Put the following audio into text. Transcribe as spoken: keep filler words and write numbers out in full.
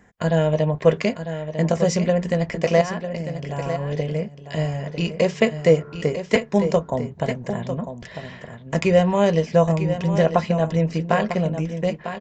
Ahora veremos por qué. Entonces simplemente tienes que teclear eh, la U R L eh, i f t t t punto com para entrar, ¿no? Aquí vemos el eslogan de la página principal que nos dice